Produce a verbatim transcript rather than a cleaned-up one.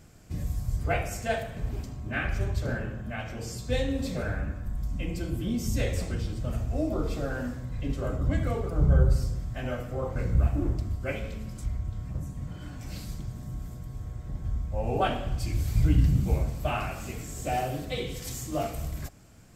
Right step, natural turn, natural spin turn into V six, which is going to overturn into our quick open reverse and our four quick run. Ready? One, two, three, four, five, six, seven, eight. Slow.